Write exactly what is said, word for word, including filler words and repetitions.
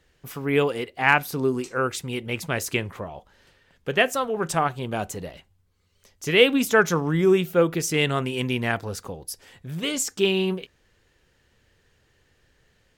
For real, it absolutely irks me. It makes my skin crawl. But that's not what we're talking about today. Today, we start to really focus in on the Indianapolis Colts. This game